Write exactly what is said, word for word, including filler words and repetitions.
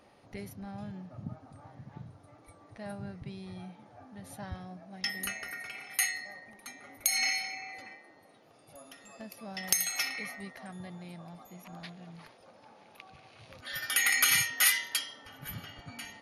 this mountain, there will be the sound like this. That's why it's become the name of this mountain.